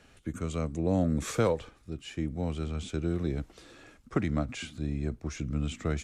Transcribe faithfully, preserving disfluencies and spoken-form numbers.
because I've long felt that she was, as I said earlier, pretty much the uh, Bush administration